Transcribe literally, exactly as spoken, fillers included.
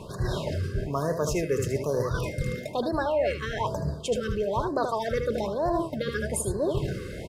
Maya pasti udah cerita ya. Tadi Maya W A cuma bilang bakal ada temannya datang ke sini